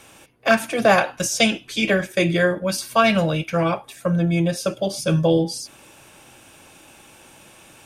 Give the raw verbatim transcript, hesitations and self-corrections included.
After that the Saint Peter figure was finally dropped from the municipal symbols.